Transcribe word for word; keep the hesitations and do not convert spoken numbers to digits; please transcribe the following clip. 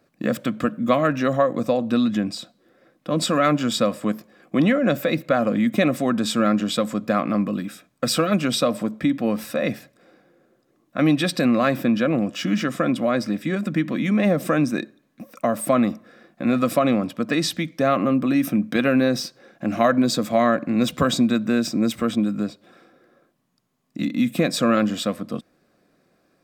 You have to guard your heart with all diligence. Don't surround yourself with... When you're in a faith battle, you can't afford to surround yourself with doubt and unbelief. Surround yourself with people of faith. I mean, just in life in general, choose your friends wisely. If you have the people... You may have friends that are funny, and they're the funny ones, but they speak doubt and unbelief and bitterness and hardness of heart, and this person did this, and this person did this. You, you can't surround yourself with those.